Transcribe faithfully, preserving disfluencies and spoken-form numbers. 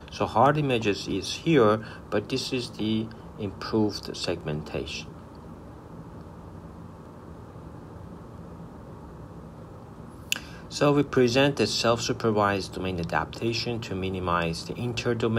So hard images is here, but this is the improved segmentation. So we present a self-supervised domain adaptation to minimize the inter-domain